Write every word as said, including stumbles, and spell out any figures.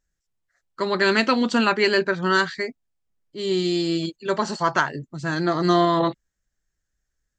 Como que me meto mucho en la piel del personaje y lo paso fatal. O sea, no, no.